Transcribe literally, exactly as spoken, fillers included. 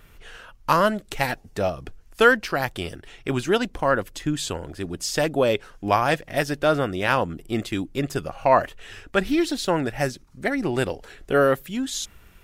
On Cat Dub, third track in, it was really part of two songs. It would segue live, as it does on the album, into Into the Heart. But here's a song that has very little. There are a few